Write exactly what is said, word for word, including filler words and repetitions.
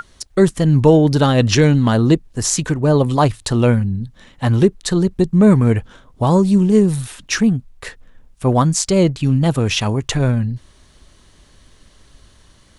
Earth and bold did I adjourn my lip the secret well of life to learn, and lip to lip it murmured, while you live, drink, for once dead you never shall return.